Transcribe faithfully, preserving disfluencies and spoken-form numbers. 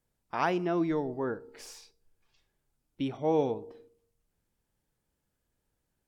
I know your works. Behold,